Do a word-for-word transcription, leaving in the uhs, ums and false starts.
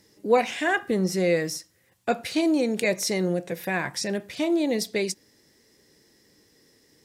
what happens is opinion gets in with the facts, and opinion is based